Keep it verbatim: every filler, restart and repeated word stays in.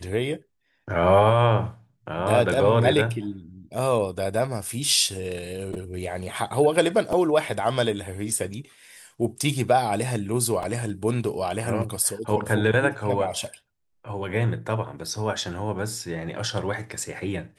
اسكندريه. اه اه، ده ده ده جاري ده. ملك ال... اه ده ده ما فيش آه، يعني ح- هو غالبا اول واحد عمل الهريسه دي. وبتيجي بقى عليها اللوز وعليها البندق وعليها اه، المكسرات هو من خلي فوق، بالك، بص انا هو بعشقها. هو جامد طبعا، بس هو عشان هو بس يعني اشهر واحد كسياحيا.